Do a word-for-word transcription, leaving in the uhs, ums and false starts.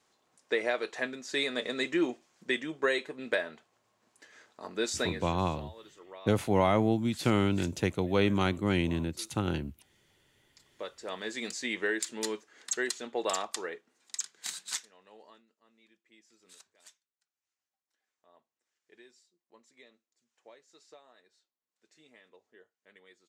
they have a tendency, and they and they do they do break and bend. Um, this thing is solid as a rock. Therefore, I will return and take away my grain in its time. But um, as you can see, very smooth, very simple to operate. You know, no un unneeded pieces in this guy. Um, it is, once again, twice the size. The T-handle here, anyways, is